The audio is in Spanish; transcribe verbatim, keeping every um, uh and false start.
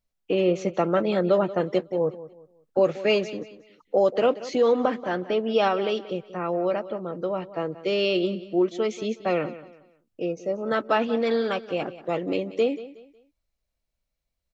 eh, se están manejando bastante por, por Facebook. Otra opción bastante viable y que está ahora tomando bastante impulso es Instagram. Esa es una página en la que actualmente